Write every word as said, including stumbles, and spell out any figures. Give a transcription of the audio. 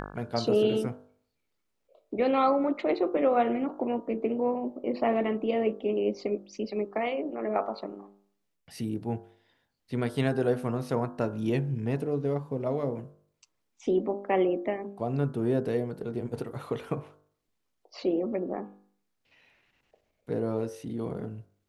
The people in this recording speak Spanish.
Me encanta hacer Sí, eso. yo no hago mucho eso, pero al menos como que tengo esa garantía de que se- si se me cae no le va a pasar nada. Sí, pues. Imagínate el iPhone once aguanta diez metros debajo del agua, weón. Sí, pues caleta. ¿Cuándo en tu vida te vas a meter diez metros bajo el agua? Sí, es verdad. Pero sí, weón.